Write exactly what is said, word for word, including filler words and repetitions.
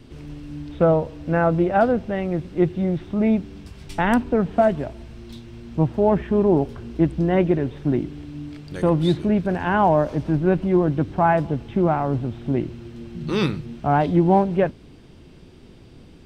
So now the other thing is, if you sleep after Fajr, before Shuruq, it's negative sleep. Negative so if you sleep. sleep an hour, it's as if you were deprived of two hours of sleep. Mm. All right, you won't get